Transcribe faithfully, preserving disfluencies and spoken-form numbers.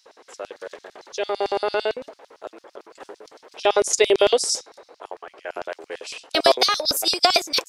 outside right now. John. I'm, I'm John Stamos. Oh my god, I wish. And with oh. that, we'll see you guys next